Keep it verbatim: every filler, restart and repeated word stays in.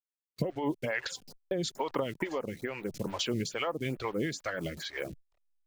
Phobos X es otra activa región de formación estelar dentro de esta galaxia.